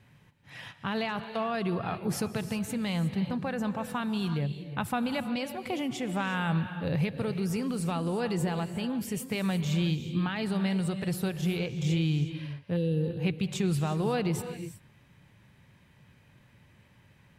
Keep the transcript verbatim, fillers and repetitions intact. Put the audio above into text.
aleatório o seu pertencimento. Então, por exemplo, a família. A família, mesmo que a gente vá reproduzindo os valores, ela tem um sistema de mais ou menos opressor de, de uh, repetir os valores.